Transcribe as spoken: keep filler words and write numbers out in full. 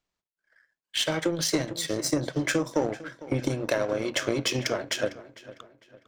沙中线全线通车后，预定改为垂直转乘。